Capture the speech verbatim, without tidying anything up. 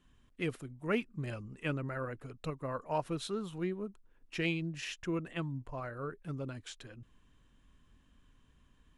If the great men in America took our offices, we would change to an empire in the next ten.